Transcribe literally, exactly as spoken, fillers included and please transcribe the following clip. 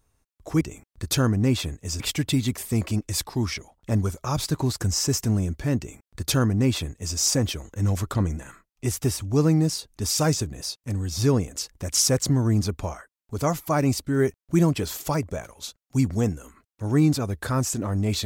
Quitting, determination is strategic thinking is crucial, and with obstacles consistently impending, determination is essential in overcoming them. It's this willingness, decisiveness, and resilience that sets Marines apart. With our fighting spirit, we don't just fight battles, we win them. Marines are the constant our nation